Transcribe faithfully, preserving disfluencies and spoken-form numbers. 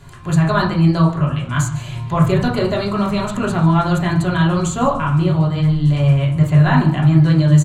pues acaban teniendo problemas. Por cierto, que hoy también conocíamos que los abogados de Antón Alonso, amigo del, eh, de Cerdán y también dueño de